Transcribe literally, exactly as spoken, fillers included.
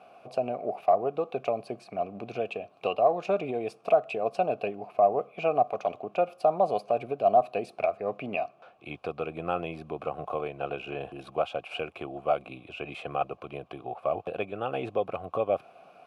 ocenę uchwały dotyczących zmian w budżecie. Dodał, że R I O jest w trakcie oceny tej uchwały i że na początku czerwca ma zostać wydana w tej sprawie opinia. I to do Regionalnej Izby Obrachunkowej należy zgłaszać wszelkie uwagi, jeżeli się ma do podjętych uchwał. Regionalna Izba Obrachunkowa